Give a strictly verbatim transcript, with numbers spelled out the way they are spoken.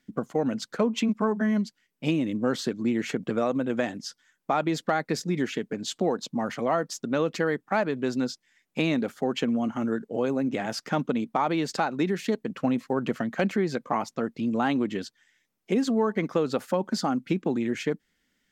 performance coaching programs, and immersive leadership development events. Bobby has practiced leadership in sports, martial arts, the military, private business, and a Fortune one hundred oil and gas company. Bobby has taught leadership in twenty-four different countries across thirteen languages. His work includes a focus on people leadership,